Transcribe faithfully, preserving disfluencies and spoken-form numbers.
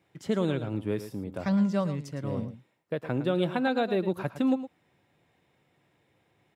일체론을 강조했습니다. 당정일체론. 네. 그러니까 당정이 하나가 되고 같은 목